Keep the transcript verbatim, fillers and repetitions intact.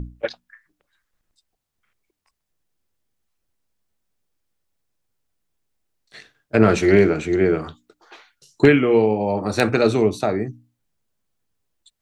Eh no, ci credo, ci credo. Quello, ma sempre da solo stavi?